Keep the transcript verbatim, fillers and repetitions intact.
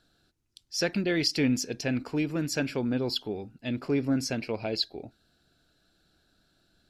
Secondary students attend Cleveland Central Middle School and Cleveland Central High School.